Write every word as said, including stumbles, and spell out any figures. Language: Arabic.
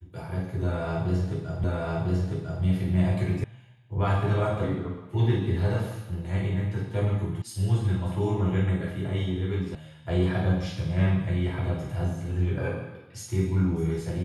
تبقى حاجات كده لازم تبقى لازم تبقى مية في المية accurate. وبعد كده بقى أنت بيبقى المفروض الهدف النهائي إن أنت تعمل كنترول smooth للموتور من غير ما يبقى فيه أي levels، أي حاجة مش تمام، أي حاجة بتتهز، لازم يبقى stable وسليم.